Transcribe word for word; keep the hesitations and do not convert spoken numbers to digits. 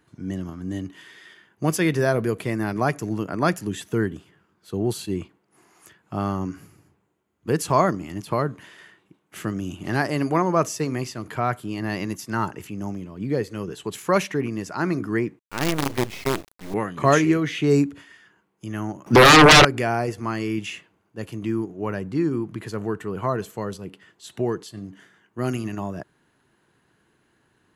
minimum. And then once I get to that, I'll be okay. And then I'd like to lo- I'd like to lose thirty. So we'll see. Um, but it's hard, man. It's hard for me. And I and what I'm about to say may sound cocky, and I, and it's not. If you know me at all, you guys know this. What's frustrating is I'm in great. I am in good shape. You're in cardio shape. shape. You know, there are a lot of guys my age that can do what I do because I've worked really hard as far as like sports and running and all that.